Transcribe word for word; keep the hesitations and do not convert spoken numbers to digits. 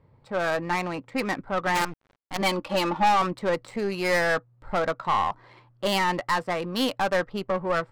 to a nine-week treatment program and then came home to a two-year protocol. And as I meet other people who are